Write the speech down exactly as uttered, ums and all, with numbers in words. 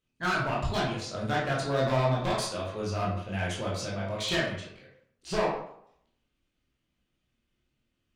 And I bought plenty of stuff. In fact, that's where I bought all my Bucks stuff, was on Fanatics website, my Bucks Championship gear. So,